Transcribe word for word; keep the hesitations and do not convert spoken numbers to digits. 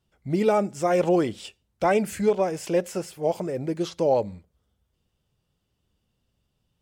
Milan, sei ruhig. Dein Führer ist letztes Wochenende gestorben.